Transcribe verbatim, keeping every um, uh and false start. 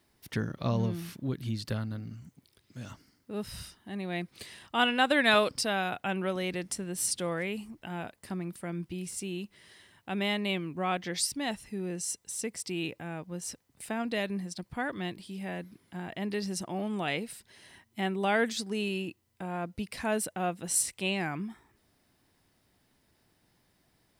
after all mm. of what he's done, and yeah. Oof. Anyway, on another note, uh, unrelated to this story, uh, coming from B C, a man named Roger Smith, who is sixty, uh, was found dead in his apartment. He had uh, ended his own life, and largely uh, because of a scam.